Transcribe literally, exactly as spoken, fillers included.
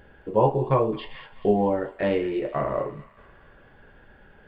vocal coach or a um,